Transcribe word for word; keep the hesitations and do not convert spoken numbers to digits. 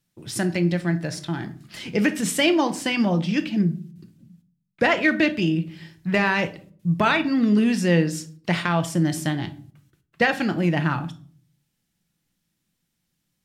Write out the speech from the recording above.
something different this time. If it's the same old, same old, you can bet your bippy that Biden loses the House and the Senate. Definitely the House.